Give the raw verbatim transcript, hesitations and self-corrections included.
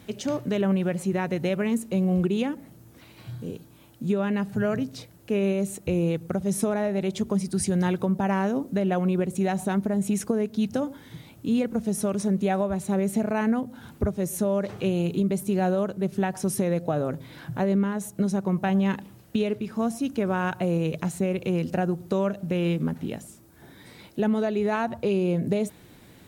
Hecho de la Universidad de Debrecen en Hungría, eh, Joanna Florich, que es eh, profesora de Derecho Constitucional Comparado de la Universidad San Francisco de Quito, y el profesor Santiago Basabe Serrano, profesor eh, investigador de Flaxo C de Ecuador. Además, nos acompaña Pierre Pijosi, que va eh, a ser el traductor de Matías. La modalidad eh, de